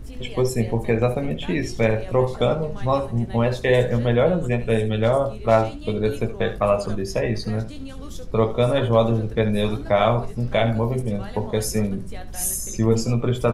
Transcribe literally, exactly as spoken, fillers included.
Tipo assim, porque é exatamente isso, é trocando. Nossa, eu acho que é, é o melhor exemplo aí, a melhor frase que poderia ser feita, falar sobre isso é isso, né? Trocando as rodas do pneu do carro com um carro em movimento. Porque assim, se você não prestar